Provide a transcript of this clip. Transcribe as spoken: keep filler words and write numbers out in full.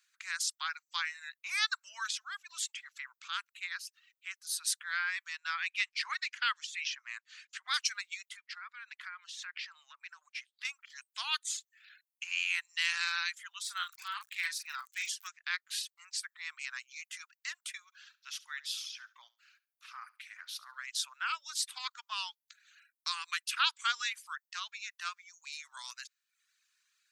Podcast, Spotify, and more. So wherever you listen to your favorite podcast, hit the subscribe. And uh, again, join the conversation, man. If you're watching on YouTube, drop it in the comments section. Let me know what you think, your thoughts. And uh, if you're listening on the podcast, again, on Facebook, X, Instagram, and on YouTube, into the Squared Circle Podcast. All right, so now let's talk about uh, my top highlight for W W E Raw this